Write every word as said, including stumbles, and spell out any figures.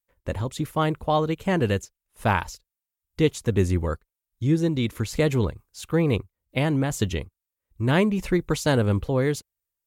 that helps you find quality candidates fast. Ditch the busy work. Use Indeed for scheduling, screening, and messaging. ninety-three percent of employers